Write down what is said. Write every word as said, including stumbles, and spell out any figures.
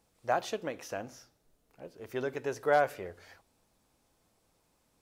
That should make sense. If you look at this graph here,